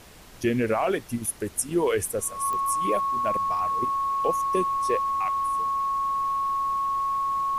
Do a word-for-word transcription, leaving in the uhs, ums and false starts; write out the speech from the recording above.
Ĝenerale tiu specio estas asocia kun arbaroj, ofte ĉe akvo.